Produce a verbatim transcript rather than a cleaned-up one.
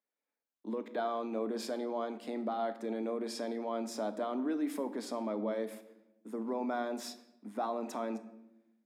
Look down, notice anyone, came back, didn't notice anyone, sat down, really focus on my wife, the romance, Valentine's.